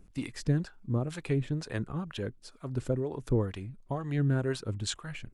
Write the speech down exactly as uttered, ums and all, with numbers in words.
The extent, modifications, and objects of the federal authority are mere matters of discretion.